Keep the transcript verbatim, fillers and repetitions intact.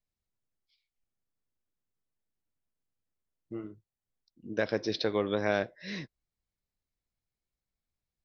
হুম, দেখার চেষ্টা করবে, হ্যাঁ।